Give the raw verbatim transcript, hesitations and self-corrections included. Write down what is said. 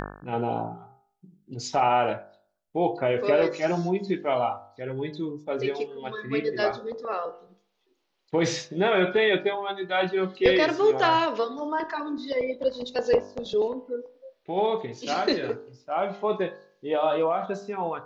na, na, no Saara. Pô, cara, eu quero, eu quero muito ir para lá. Quero muito fazer Tem que ir com uma uma trip imunidade lá. muito alta. Pois, não, eu tenho, eu tenho uma unidade Eu ok, quero assim, eu acho. voltar. Vamos marcar um dia aí pra gente fazer isso junto. Pô, quem sabe, ó, quem sabe? Pô, tem- e eu, eu acho assim, ó, uma